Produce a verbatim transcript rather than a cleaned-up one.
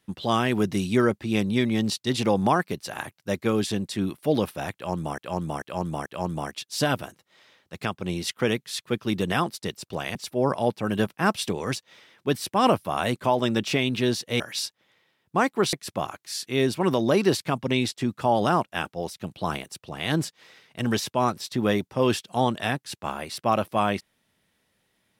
comply with the European Union's Digital Markets Act that goes into full effect on March on March on March on March seventh. The company's critics quickly denounced its plans for alternative app stores, with Spotify calling the changes a farce. Microsoft Xbox is one of the latest companies to call out Apple's compliance plans in response to a post on X by Spotify